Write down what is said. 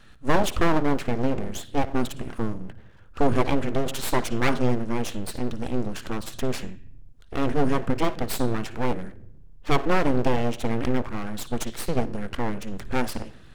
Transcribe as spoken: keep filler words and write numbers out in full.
Those parliamentary leaders, it must be owned, who had introduced such mighty innovations into the English Constitution, and who had projected so much greater, had not engaged in an enterprise which exceeded their courage and capacity.